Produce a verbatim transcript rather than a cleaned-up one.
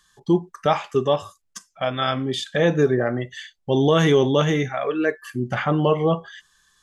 توك تحت ضغط. انا مش قادر يعني. والله والله هقول لك، في امتحان مره